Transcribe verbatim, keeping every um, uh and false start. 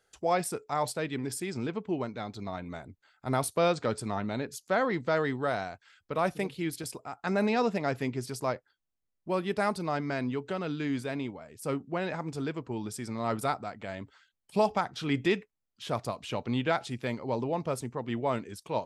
twice at our stadium this season, Liverpool went down to nine men and now Spurs go to nine men. It's very, very rare. But I think he was just, and then the other thing I think is just like, well, you're down to nine men, you're going to lose anyway. So when it happened to Liverpool this season and I was at that game, Klopp actually did shut up shop. And you'd actually think, well, the one person who probably won't is Klopp.